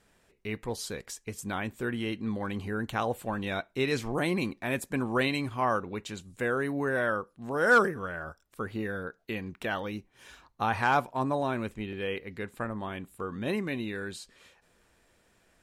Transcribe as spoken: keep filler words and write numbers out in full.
April sixth. It's nine thirty-eight in the morning here in California. It is raining, and it's been raining hard, which is very rare, very rare for here in Cali. I have on the line with me today a good friend of mine for many, many years,